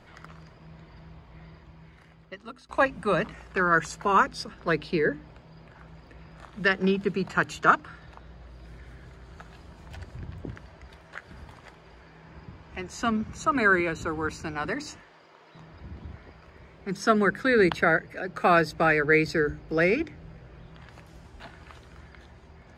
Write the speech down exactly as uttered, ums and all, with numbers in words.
It looks quite good. There are spots like here that need to be touched up. And some, some areas are worse than others. And some were clearly char- caused by a razor blade.